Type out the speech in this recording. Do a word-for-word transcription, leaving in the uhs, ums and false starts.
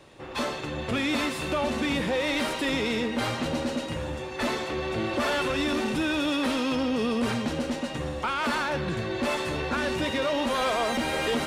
Please don't be hasty. Whatever you do, I'd, I'd think it over.